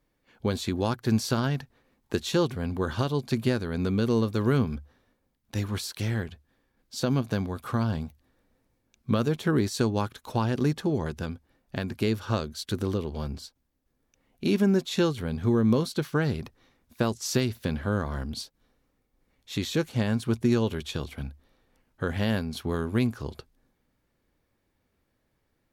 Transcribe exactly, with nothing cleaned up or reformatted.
When she walked inside, the children were huddled together in the middle of the room. They were scared. Some of them were crying. Mother Teresa walked quietly toward them and gave hugs to the little ones. Even the children who were most afraid felt safe in her arms. She shook hands with the older children. Her hands were wrinkled.